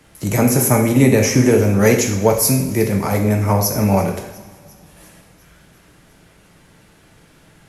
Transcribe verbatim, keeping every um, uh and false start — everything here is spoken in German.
Die ganze Familie der Schülerin Rachel Watson wird im eigenen Haus ermordet.